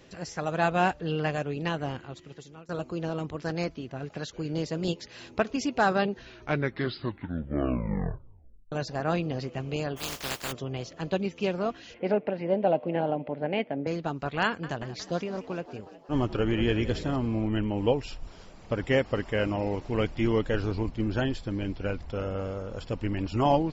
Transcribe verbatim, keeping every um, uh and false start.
Es celebrava la garoinada. Els professionals de la cuina de l'Empordanet i d'altres cuiners amics participaven en aquesta trobada. Les garoines i també el vincle que els uneix. Antoni Izquierdo és el president de la cuina de l'Empordanet. Amb ell van parlar de la història del col·lectiu. No m'atreviria a dir que estem en un moment molt dolç. Per què? Perquè en el col·lectiu aquests dos últims anys també han entrat eh, establiments nous.